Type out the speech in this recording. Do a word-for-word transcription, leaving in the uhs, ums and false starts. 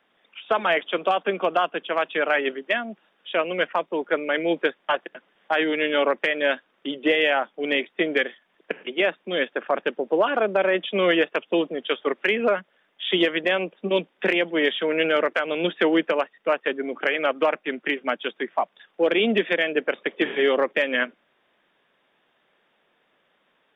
S-a mai accentuat încă o dată ceva ce era evident, și anume faptul că în mai multe state ai Uniunii Europene ideea unei extinderi spre est nu este foarte populară, dar aici nu este absolut nicio surpriză și evident nu trebuie și Uniunea Europeană nu se uită la situația din Ucraina doar prin prisma acestui fapt. Ori, indiferent de perspectivele europene,